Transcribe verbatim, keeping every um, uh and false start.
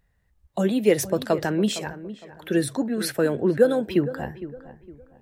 Oliwier spotkał tam misia, który zgubił swoją ulubioną piłkę.